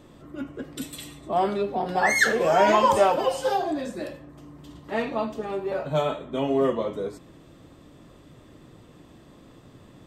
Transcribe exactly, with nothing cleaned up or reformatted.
So I'm just gonna not say it. I ain't gonna tell. What seven is that? I ain't gonna tell you. Huh? Don't worry about that.